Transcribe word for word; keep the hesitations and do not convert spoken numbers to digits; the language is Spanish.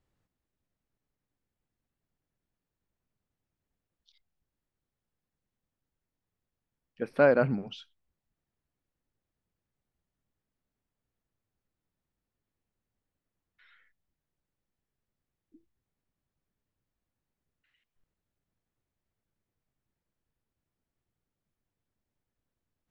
Ya está Erasmus.